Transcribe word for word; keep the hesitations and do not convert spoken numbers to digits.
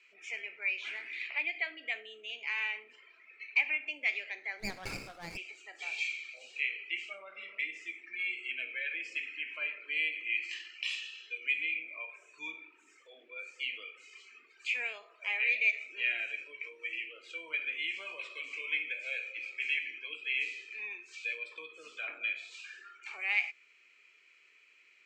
celebration. Can you tell me the meaning and everything that you can tell me about Deepavali to start off? Okay, Deepavali basically in a very simplified way is the winning of good over evil. True, I okay. read it. Mm. Yeah, the good over evil. So when the evil was controlling the earth, it's believed in those days, mm. there was total darkness. Correct.